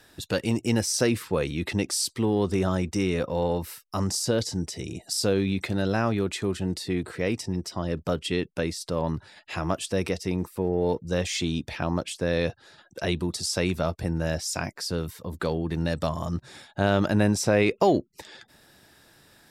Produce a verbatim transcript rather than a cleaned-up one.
But in, in a safe way, you can explore the idea of uncertainty. So you can allow your children to create an entire budget based on how much they're getting for their sheep, how much they're able to save up in their sacks of, of gold in their barn, um, and then say, oh,